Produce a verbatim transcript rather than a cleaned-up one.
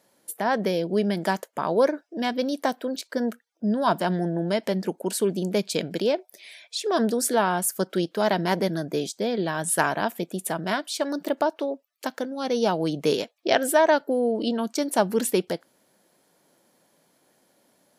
Asta de Women Got Power mi-a venit atunci când nu aveam un nume pentru cursul din decembrie și m-am dus la sfătuitoarea mea de nădejde, la Zara, fetița mea, și am întrebat-o dacă nu are ea o idee. Iar Zara, cu inocența vârstei pe